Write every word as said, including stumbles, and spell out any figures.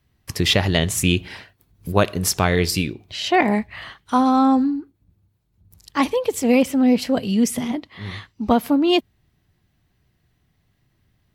to Shahla and see what inspires you. Sure. Um, I think it's very similar to what you said. Mm. But for me,